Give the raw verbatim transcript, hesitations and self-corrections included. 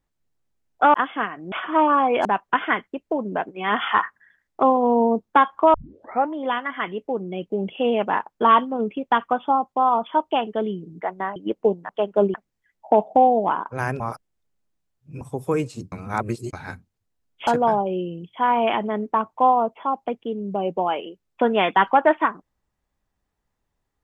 เอออาหารไทยแบบอาหารญี่ปุ่นแบบเนี้ยค่ะโอ้ตักก็ก็มีร้านอาหารญี่ปุ่นในกรุงเทพอะร้านหนึ่งที่ตักก็ชอบก็ชอบแกงกะหรี่เหมือนกันนะญี่ปุ่นนะแกงกะหรี่โคโค่อะร้านโคโค่อิจิของอาบิสฮะอใช่ปะร่อยใช่อันนั้นตักก็ชอบไปกินบ่อยๆส่วนใหญ่ตักก็จะสั่ง